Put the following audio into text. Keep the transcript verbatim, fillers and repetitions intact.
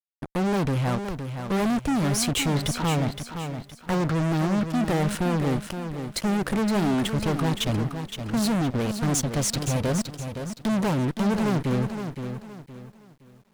or lady help, or anything else you choose to call it. I would remain with you there for a week, till you could arrange with your Gretchen, presumably unsophisticated, and then I would leave you.